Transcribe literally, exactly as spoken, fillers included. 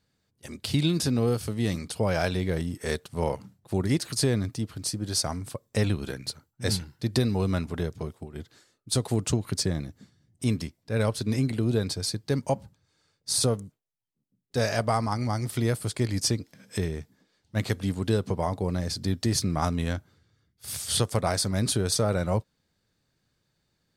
Jamen, kilden til noget af forvirringen, tror jeg, ligger i, at hvor kvote et-kriterierne, de er i princippet det samme for alle uddannelser. Mm. Altså, det er den måde, man vurderer på i kvote et. Så kvote to-kriterierne, egentlig, der er det op til den enkelte uddannelse at sætte dem op, så der er bare mange, mange flere forskellige ting, øh, man kan blive vurderet på baggrund af. Så det, det er sådan meget mere, så for dig som ansøger, så er der en op